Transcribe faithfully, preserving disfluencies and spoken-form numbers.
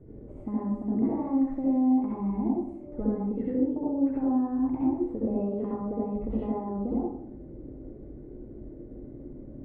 Samsung Galaxy S twenty-three Ultra, and today I'd like to show you